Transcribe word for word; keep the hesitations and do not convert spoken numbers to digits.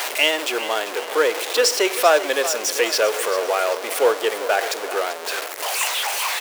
and your mind a break, just take five minutes and space out for a while before getting back to the grind.